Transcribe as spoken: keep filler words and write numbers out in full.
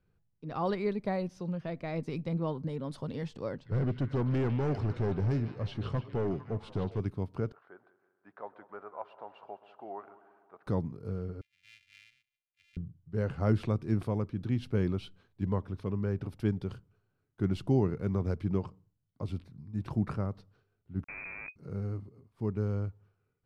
In alle eerlijkheid, zonder gekheid, ik denk wel dat Nederland gewoon eerst wordt. We hebben natuurlijk wel meer mogelijkheden. Hey, als je Gakpo opstelt, wat ik wel prettig vind, die kan natuurlijk met een afstandsschot scoren. Dat kan uh, Berghuis laat invallen, heb je drie spelers die makkelijk van een meter of twintig kunnen scoren. En dan heb je nog, als het niet goed gaat, Luc, uh, voor de